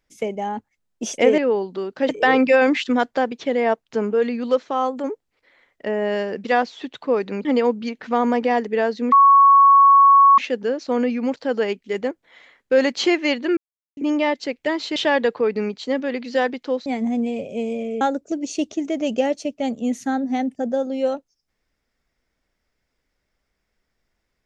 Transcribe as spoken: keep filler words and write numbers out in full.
mesela. İşte Evet oldu. Kaç, ben görmüştüm, hatta bir kere yaptım. Böyle yulafı aldım. Ee, biraz süt koydum. Hani o bir kıvama geldi. Biraz yumuşadı. Sonra yumurta da ekledim. Böyle çevirdim. Bildiğin gerçekten şeker de koydum içine. Böyle güzel bir tost. yani hani e, sağlıklı bir şekilde de gerçekten insan hem tad alıyor